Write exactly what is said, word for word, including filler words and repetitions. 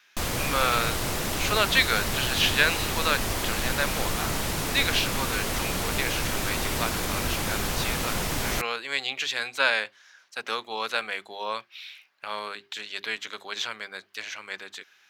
那么说到这个，就是时间拖到九十年代末啊，那个时候的中国电视传媒已经发展到了什么样的阶段？就是说，因为您之前在在德国、在美国，然后这也对这个国际上面的电视传媒的这